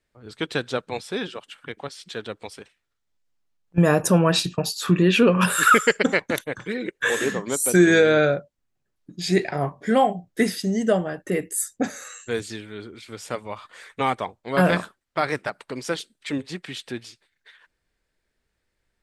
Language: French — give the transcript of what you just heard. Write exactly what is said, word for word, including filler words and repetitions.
Est-ce que tu as déjà pensé, genre, tu ferais quoi si tu as déjà pensé? Mais attends, moi j'y pense tous les jours. On est dans le même C'est, bateau. euh, j'ai un plan défini dans ma tête. Vas-y, je veux, je veux savoir. Non, attends, on va Alors, faire par étapes. Comme ça, je- tu me dis, puis je te dis.